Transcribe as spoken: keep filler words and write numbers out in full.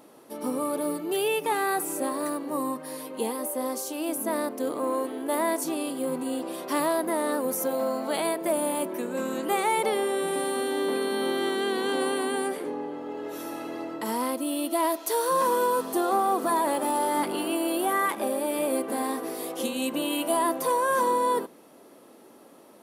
ほろ苦さも優しさと同じように花を添えてくれる。ありがとうと笑い合えた日々が